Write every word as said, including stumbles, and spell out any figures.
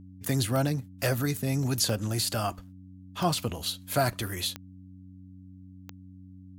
things running, everything would suddenly stop. Hospitals, factories,